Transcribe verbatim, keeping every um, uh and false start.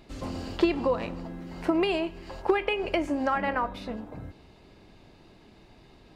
Keep going. For me, quitting is not an option.